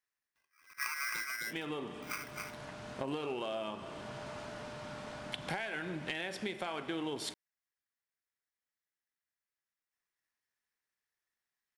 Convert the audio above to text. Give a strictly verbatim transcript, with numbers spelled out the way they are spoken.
me a little, a little uh, pattern and asked me if I would do a little